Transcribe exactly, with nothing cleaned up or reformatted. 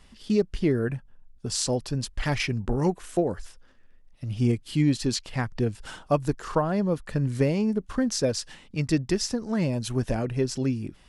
he appeared, the Sultan's passion broke forth, and he accused his captive of the crime of conveying the princess into distant lands without his leave.